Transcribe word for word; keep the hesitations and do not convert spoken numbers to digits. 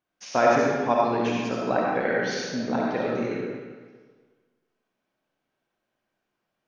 Sizable populations of black bears and black-tailed deer.